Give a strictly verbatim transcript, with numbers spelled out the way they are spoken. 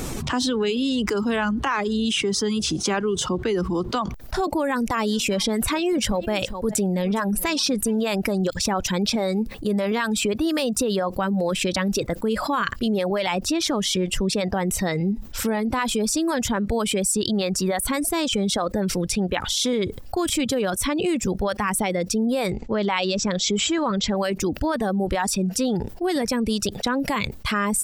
它是唯一一个会让大一学生一起加入筹备的活动。透过让大一学生参与筹备，不仅能让赛事经验更有效传承，也能让学弟妹借由观摩学长姐的规划，避免未来接手时出现断层。辅仁大学新闻传播学系一年级的参赛选手邓福庆表示，过去就有参与主播大赛的经验，未来也想持续往成为主播的目标前进。为了降低紧张感，他